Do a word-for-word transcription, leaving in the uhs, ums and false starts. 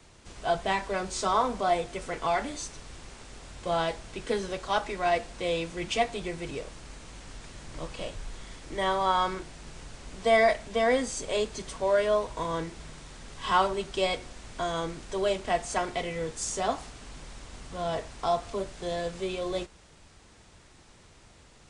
a background song by a different artist, but because of the copyright, they rejected your video. Okay, now um, there there is a tutorial on how to get um, the WavePad sound editor itself, but I'll put the video link